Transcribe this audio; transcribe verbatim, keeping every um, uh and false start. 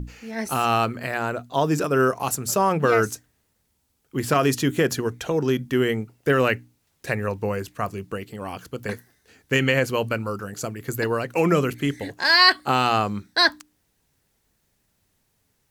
Yes. Um, and all these other awesome songbirds. Yes. We saw these two kids who were totally doing, they were like ten-year-old boys probably breaking rocks, but they they may as well have been murdering somebody because they were like, oh, no, there's people. um,